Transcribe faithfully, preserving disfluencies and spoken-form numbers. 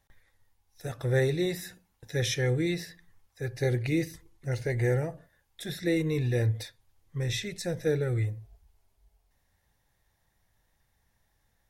Taqbaylit, tacawit, tatergit ar taggara d tutlayin i llant, mačči d tantalawin.